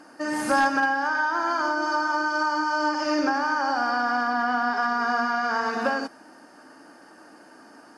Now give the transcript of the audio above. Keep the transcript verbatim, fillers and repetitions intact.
السماء